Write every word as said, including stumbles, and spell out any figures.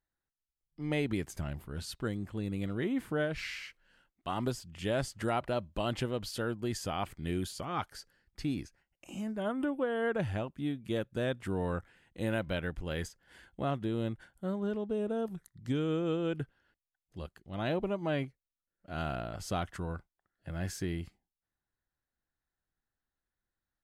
Maybe it's time for a spring cleaning and refresh. Bombas just dropped a bunch of absurdly soft new socks, tees, and underwear to help you get that drawer in a better place while doing a little bit of good. Look, when I open up my uh, sock drawer and I see